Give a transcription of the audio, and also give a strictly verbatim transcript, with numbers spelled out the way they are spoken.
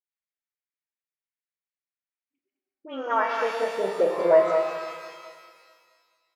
Sim, eu acho que vai ser assim sempre, mas